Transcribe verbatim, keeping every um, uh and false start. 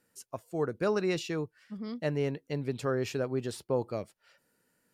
affordability issue mm-hmm. and the in- inventory issue that we just spoke of.